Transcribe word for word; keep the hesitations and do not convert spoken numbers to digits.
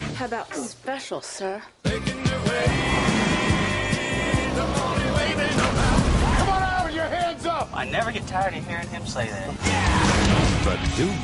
How about special, sir? Making their way, the only way they know how. Come on out with your hands up! I never get tired of hearing him say that. Yeah! The new